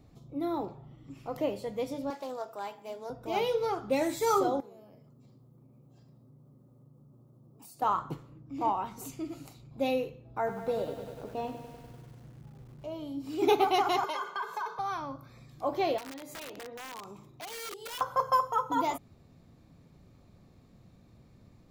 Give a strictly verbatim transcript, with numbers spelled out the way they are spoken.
No. Okay, so this is what they look like. They look they like... They look They're so, so good. Stop. Pause. They are big, okay? Hey, yo. Okay, I'm gonna say they're long. Hey, yo. That's